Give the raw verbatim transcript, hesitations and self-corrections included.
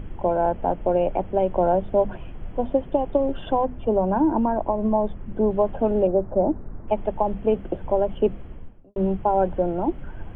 করা, তারপরে অ্যাপ্লাই করা। সো প্রসেসটা এত শর্ট ছিল না, আমার অলমোস্ট দু বছর লেগেছে একটা কমপ্লিট স্কলারশিপ পাওয়ার জন্য।